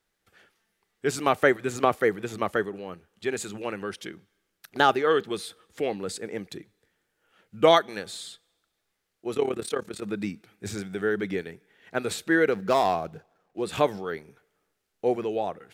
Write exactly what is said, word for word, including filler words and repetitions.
This is my favorite. This is my favorite. This is my favorite one. Genesis one and verse two. Now the earth was formless and empty. Darkness was over the surface of the deep. This is the very beginning. And the Spirit of God was hovering over the waters.